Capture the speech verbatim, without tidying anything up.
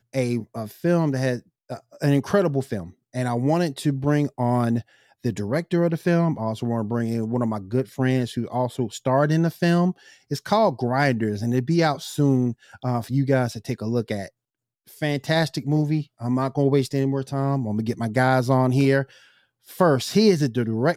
a, a film that had uh, an incredible film. And I wanted to bring on the director of the film. I also want to bring in one of my good friends who also starred in the film. It's called Grinders, and it'll be out soon uh, for you guys to take a look at. Fantastic movie. I'm not going to waste any more time. I'm going to get my guys on here. First, he is the direct